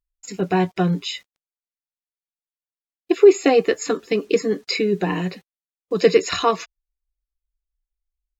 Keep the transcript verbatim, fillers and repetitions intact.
of a bad bunch. If we say that something isn't too bad, or that it's half